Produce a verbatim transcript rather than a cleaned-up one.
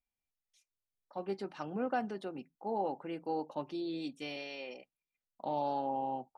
거기에 좀 박물관도 좀 있고 그리고 거기 이제 어